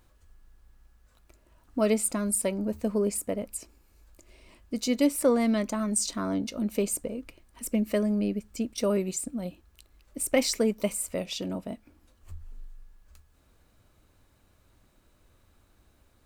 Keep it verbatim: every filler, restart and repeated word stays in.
Modest Dancing with the Holy Spirit. The Jerusalema Dance Challenge on Facebook has been filling me with deep joy recently, especially this version of it.